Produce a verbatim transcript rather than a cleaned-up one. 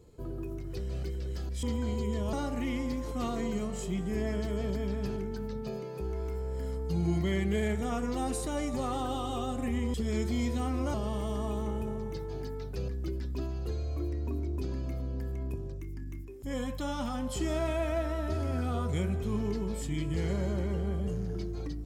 Umenegar lasaigarri segidan la eta hantxe agertu zinen